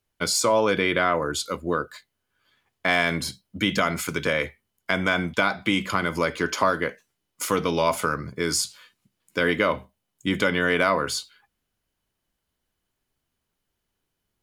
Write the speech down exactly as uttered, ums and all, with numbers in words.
a solid eight hours of work and be done for the day. And then that be kind of like your target for the law firm is, there you go. You've done your eight hours.